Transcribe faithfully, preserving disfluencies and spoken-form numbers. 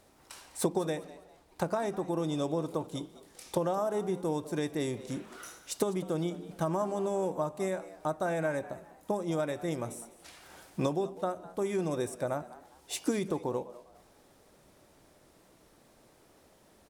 そこで高いところに登るとき、囚われ人を連れて行き、人々に賜物を分け与えられたと言われています。登ったというのですから、低いところ、